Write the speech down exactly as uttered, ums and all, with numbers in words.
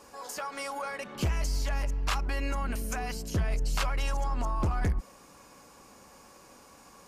Tell me where the cash at, I've been on the fast track. Shorty want my heart.